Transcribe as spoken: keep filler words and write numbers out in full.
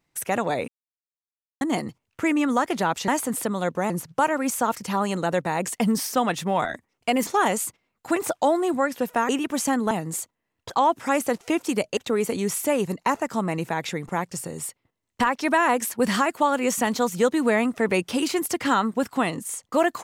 Getaway. Linen, premium luggage options, less than similar brands, buttery soft Italian leather bags, and so much more. And it's plus, Quince only works with eighty percent lens, all priced at fifty to eighty that use safe and ethical manufacturing practices. Pack your bags with high-quality essentials you'll be wearing for vacations to come with Quince. Go to